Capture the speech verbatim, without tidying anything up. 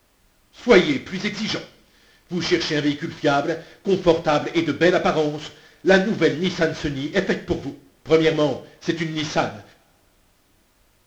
Soyez plus exigeants. Vous cherchez un véhicule fiable, confortable et de belle apparence. La nouvelle Nissan Sunny est faite pour vous. Premièrement, c'est une Nissan